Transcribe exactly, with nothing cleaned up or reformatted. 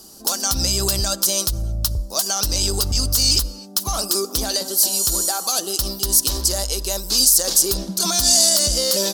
Gonna make you with nothing. Gonna make you with beauty. Come on, girl, me I let you see you put that ball in this skin. Yeah, it can be sexy. Come on.